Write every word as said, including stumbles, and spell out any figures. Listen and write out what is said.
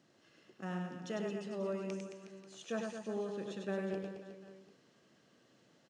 um, jelly toys, stress balls which are very